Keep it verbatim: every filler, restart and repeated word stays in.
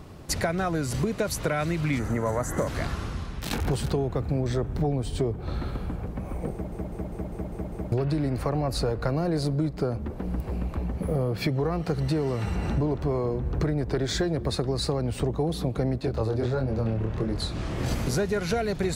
каналы сбыта в страны Ближнего Востока. После того, как мы уже полностью владели информацией о канале сбыта, фигурантах дела, было принято решение по согласованию с руководством комитета о задержании данной группы лиц. Задержали преступников.